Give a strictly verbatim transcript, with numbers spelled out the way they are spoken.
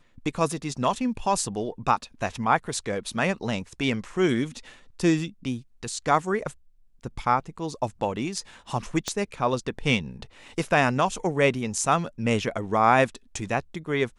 because it is not impossible but that microscopes may at length be improved to the discovery of the particles of bodies on which their colours depend, if they are not already in some measure arrived to that degree of